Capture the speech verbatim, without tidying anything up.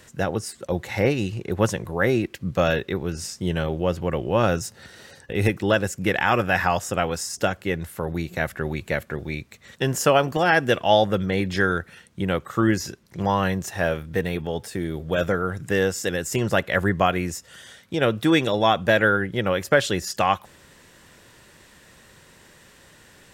that was okay. It wasn't great, but it was, you know, was what it was. It let us get out of the house that I was stuck in for week after week after week. And so I'm glad that all the major, you know, cruise lines have been able to weather this. And it seems like everybody's, you know, doing a lot better, you know, especially stock